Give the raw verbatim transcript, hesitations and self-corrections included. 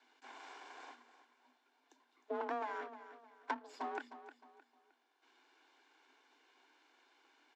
Обзор.